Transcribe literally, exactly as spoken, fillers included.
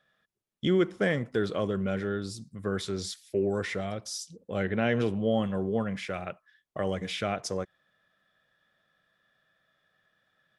You would think there's other measures versus four shots, like not even just one or warning shot, or like a shot to like